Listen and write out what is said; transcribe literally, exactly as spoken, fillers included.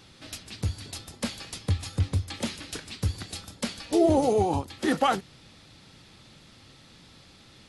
О, ты по...